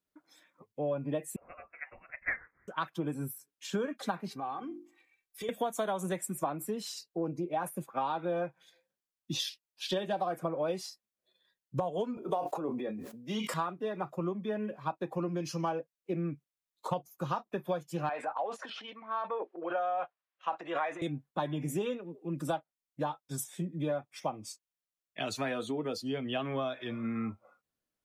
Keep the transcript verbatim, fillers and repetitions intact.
Und die letzten aktuell ist es schön knackig warm. Februar zwanzig sechsundzwanzig. Und die erste Frage, ich stelle sie aber jetzt mal euch. Warum überhaupt Kolumbien? Wie kamt ihr nach Kolumbien? Habt ihr Kolumbien schon mal im Kopf gehabt, bevor ich die Reise ausgeschrieben habe? Oder habt ihr die Reise eben bei mir gesehen und, und gesagt, ja, das finden wir spannend? Ja, es war ja so, dass wir im Januar in